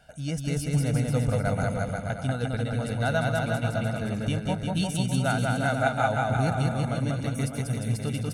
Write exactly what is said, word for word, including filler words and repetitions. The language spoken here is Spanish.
Y este, y este es un evento programado. Aquí no dependemos de nada más únicamente del tiempo. Y si duda alguna va a ocurrir, normalmente estos hechos históricos